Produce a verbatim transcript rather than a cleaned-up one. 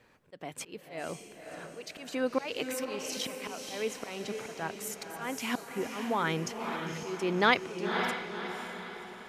the better you feel, which gives you a great excuse to check out Berry's range of products designed to help you unwind, including night